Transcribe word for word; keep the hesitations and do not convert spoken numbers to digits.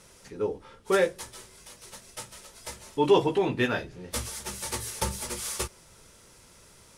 ですけど、これ音はほとんど出ないですね。